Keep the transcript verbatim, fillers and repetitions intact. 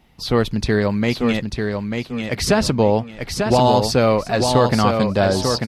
source material, making source it material, making it accessible, making it accessible, while also, as Sorkin often does,